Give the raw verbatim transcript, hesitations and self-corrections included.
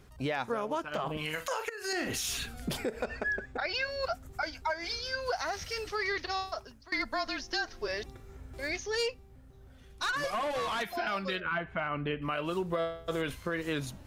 Yeah. Bro, what the fuck is this? Are you are you, are you asking for your for your brother's death wish? Seriously? I oh, I found it. I found it. My little brother is pretty is